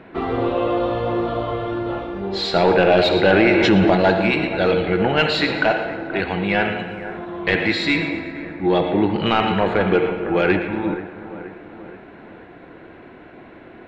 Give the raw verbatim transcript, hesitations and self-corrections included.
Saudara-saudari, jumpa lagi dalam renungan singkat Rehonian edisi dua puluh enam November dua ribu